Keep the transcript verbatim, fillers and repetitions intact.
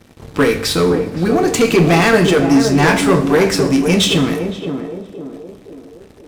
break. So we want to take advantage of these natural breaks of the instrument.